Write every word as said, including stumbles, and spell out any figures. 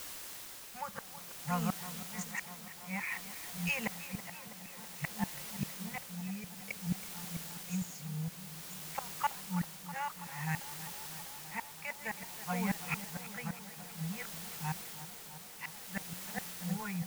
إلى هكذا